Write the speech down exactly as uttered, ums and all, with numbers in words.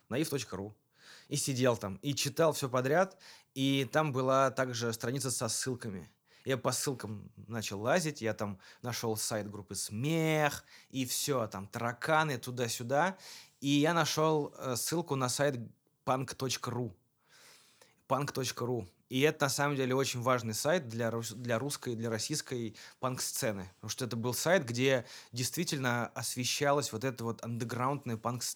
наив точка ру. И сидел там, и читал все подряд. И там была также страница со ссылками. Я по ссылкам начал лазить, я там нашел сайт группы «Смех», и все, там тараканы туда-сюда. И я нашел э, ссылку на сайт панк точка ру. панк точка ру. И это, на самом деле, очень важный сайт для, для русской, для российской панк-сцены. Потому что это был сайт, где действительно освещалась вот эта вот андеграундная панк-сцена.